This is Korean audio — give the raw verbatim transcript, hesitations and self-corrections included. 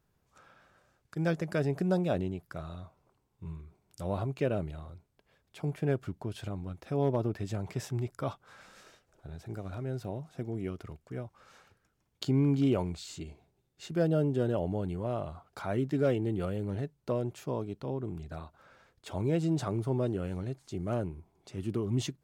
끝날 때까지는 끝난 게 아니니까 음, 너와 함께라면 청춘의 불꽃을 한번 태워봐도 되지 않겠습니까? 라는 생각을 하면서 세 곡 이어들었고요. 김기영 씨, 십여 년 전에 어머니와 가이드가 있는 여행을 했던 추억이 떠오릅니다. 정해진 장소만 여행을 했지만 제주도 음식도